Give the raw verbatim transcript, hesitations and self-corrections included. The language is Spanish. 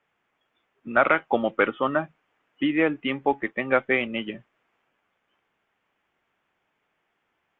Narra cómo persona pide al tiempo que tenga fe en ella.